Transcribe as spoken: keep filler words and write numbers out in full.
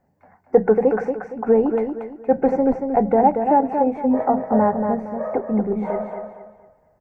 The prefix great represents a direct translation of madness to English.